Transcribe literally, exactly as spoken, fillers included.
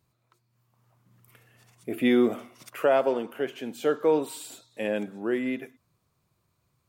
If you travel in Christian circles and read